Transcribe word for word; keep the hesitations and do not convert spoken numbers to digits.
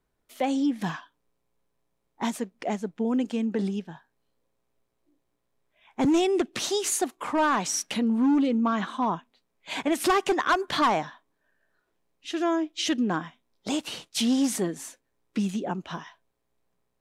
favor as a, as a born-again believer. And then the peace of Christ can rule in my heart. And it's like an umpire. Should I? Shouldn't I? Let Jesus be the umpire.